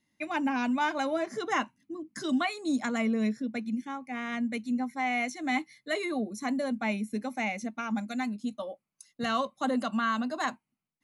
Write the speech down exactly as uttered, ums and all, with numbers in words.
นี่มานานมากแล้วเว้ย คือแบบ มึง คือไม่มีอะไรเลย คือไปกินข้าวกัน ไปกินกาแฟ ใช่ไหม แล้วอยู่ ๆ ฉันเดินไปซื้อกาแฟ ใช่เปล่า มันก็นั่งอยู่ที่โต๊ะ แล้วพอเดินกลับมามันก็แบบ